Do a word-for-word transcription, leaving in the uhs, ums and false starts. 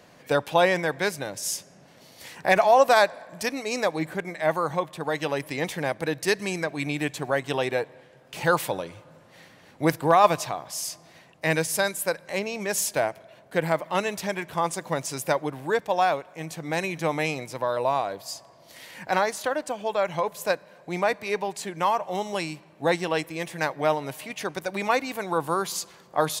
their play and their business. And all of that didn't mean that we couldn't ever hope to regulate the internet, but it did mean that we needed to regulate it carefully, with gravitas, and a sense that any misstep could have unintended consequences that would ripple out into many domains of our lives. And I started to hold out hopes that we might be able to not only regulate the internet well in the future, but that we might even reverse our